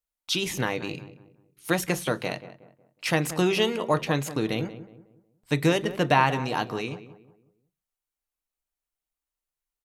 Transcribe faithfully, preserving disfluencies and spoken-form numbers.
G-Snivy, Vriska Circuit, Transclusion or Transcluding, The Good, the Bad, and the Ugly,